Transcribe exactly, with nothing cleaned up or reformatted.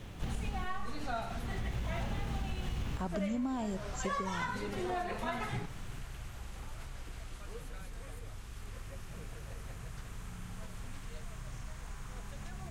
Обнимает тебя.